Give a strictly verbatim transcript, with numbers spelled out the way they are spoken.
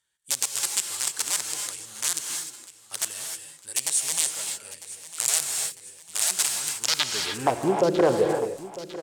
இந்த படத்தை பார்க்கவே ரொம்ப பயமா இருக்கு. அதுல நிறைய சூனியக்காரங்க, கதாநாயகன், பயங்கரமான மிருகங்கள் எல்லாத்தையும் காட்டுறாங்க.